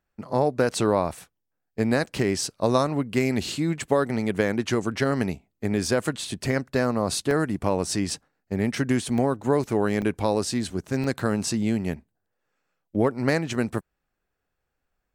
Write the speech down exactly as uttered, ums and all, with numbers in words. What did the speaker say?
and all bets are off. In that case, Hollande would gain a huge bargaining advantage over Germany in his efforts to tamp down austerity policies and introduce more growth-oriented policies within the currency union. Wharton Management